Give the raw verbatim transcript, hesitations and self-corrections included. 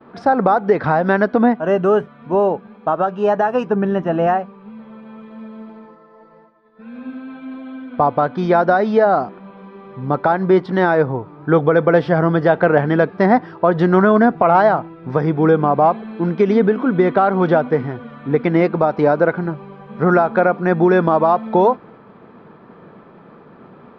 साल बाद देखा है मैंने तुम्हें। अरे दोस्त, वो पापा की याद आ गई तो मिलने चले आए। पापा की याद आई या मकान बेचने आए हो? लोग बड़े बड़े शहरों में जाकर रहने लगते हैं और जिन्होंने उन्हें पढ़ाया वही बूढ़े माँ बाप उनके लिए बिल्कुल बेकार हो जाते हैं। लेकिन एक बात याद रखना, रुलाकर अपने बूढ़े माँ बाप को